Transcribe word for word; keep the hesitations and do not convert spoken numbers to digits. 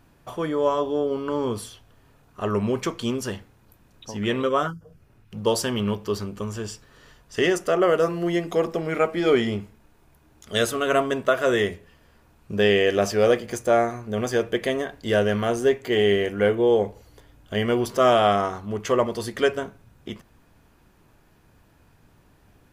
Yo hago unos, a lo mucho quince. Si Ok. bien me va, doce minutos. Entonces, sí, está la verdad muy en corto, muy rápido y es una gran ventaja de, de la ciudad aquí que está, de una ciudad pequeña. Y además de que luego a mí me gusta mucho la motocicleta. Y